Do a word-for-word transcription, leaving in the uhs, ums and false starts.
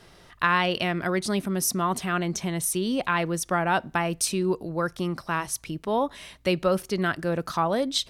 I am originally from a small town in Tennessee. I was brought up by two working class people. They both did not go to college.